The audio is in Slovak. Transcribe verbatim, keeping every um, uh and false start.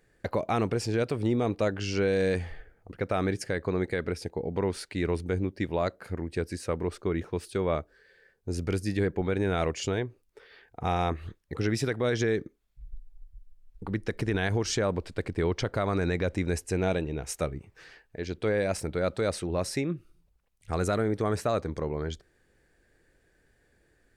Ako, áno, presne, že ja to vnímam tak, že napríklad tá americká ekonomika je presne ako obrovský rozbehnutý vlak, rútiaci sa obrovskou rýchlosťou a zbrzdiť ho je pomerne náročné. A akože vy si tak povedali, že akoby také tie najhoršie alebo tie, také tie očakávané negatívne scenáre nenastali. Je, že to je jasné, to ja, to ja súhlasím, ale zároveň my tu máme stále ten problém, že